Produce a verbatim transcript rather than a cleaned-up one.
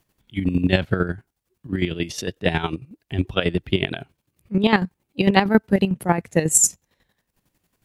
you never really sit down and play the piano. Yeah, you never put in practice